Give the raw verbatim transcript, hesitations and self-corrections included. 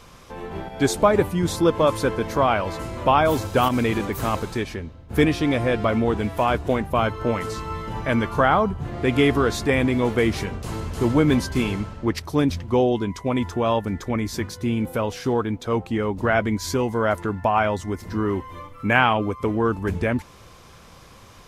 Despite a few slip-ups at the trials, Biles dominated the competition, finishing ahead by more than five point five points. And the crowd? They gave her a standing ovation. The women's team, which clinched gold in twenty twelve and twenty sixteen, fell short in Tokyo, grabbing silver after Biles withdrew. Now, with the word redemption